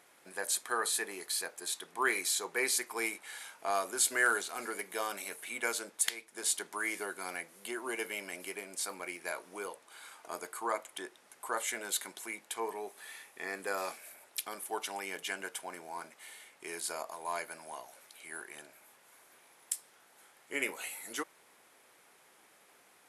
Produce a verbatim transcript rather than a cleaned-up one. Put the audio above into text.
that's parasitic except this debris. So basically, uh, this mayor is under the gun. If he doesn't take this debris, they're going to get rid of him and get in somebody that will. Uh, the corrupt, corruption is complete, total, and uh, unfortunately, Agenda twenty-one is uh, alive and well here in. Anyway, enjoy.